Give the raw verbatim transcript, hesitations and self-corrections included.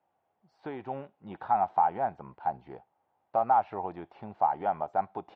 最终你看看法院怎么判决，到那时候就听法院吧，咱不听